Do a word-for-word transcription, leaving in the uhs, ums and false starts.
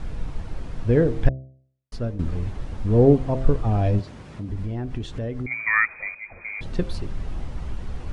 There Peggy suddenly rolled up her eyes and began to stagger tipsy.